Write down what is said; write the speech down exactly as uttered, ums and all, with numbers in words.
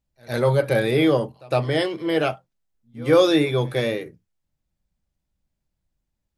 Es lo que te digo. También, mira, yo digo que